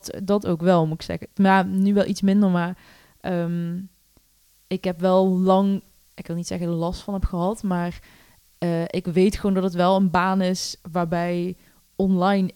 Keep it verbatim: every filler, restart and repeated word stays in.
dat ook wel, moet ik zeggen. Maar nu wel iets minder, maar um, ik heb wel lang, ik wil niet zeggen last van heb gehad, maar uh, ik weet gewoon dat het wel een baan is waarbij online